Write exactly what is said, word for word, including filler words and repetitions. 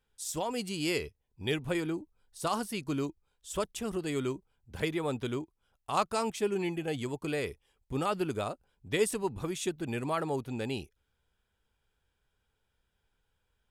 స్వామీజీయే నిర్భయులు, సాహసీకులు, స్వచ్ఛహృదయులు, ధైర్యవంతులు, ఆకాంక్షలు నిండిన యువకులే పునాదులుగా దేశపు భవిష్యత్తు నిర్మాణమవుతుందని